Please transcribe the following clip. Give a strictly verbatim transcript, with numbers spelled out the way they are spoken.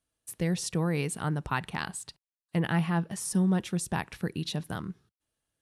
their stories on the podcast, and I have so much respect for each of them.